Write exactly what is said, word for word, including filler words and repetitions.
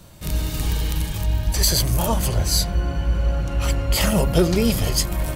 This is marvelous. I cannot believe it.